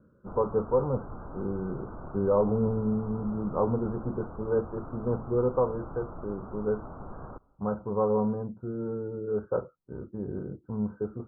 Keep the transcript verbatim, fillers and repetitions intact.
De qualquer forma, se, se algum, alguma das equipas pudesse ter sido vencedora, talvez pudesse mais provavelmente achar que, que, que merecesse o